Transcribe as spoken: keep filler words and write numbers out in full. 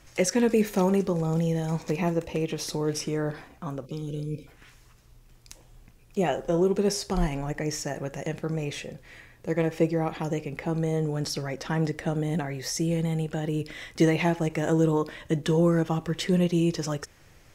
It's going to be phony baloney though. We have the Page of Swords here on the bottom. Yeah, a little bit of spying, like I said, with that information. They're going to figure out how they can come in. When's the right time to come in? Are you seeing anybody? Do they have like a, a little a door of opportunity to like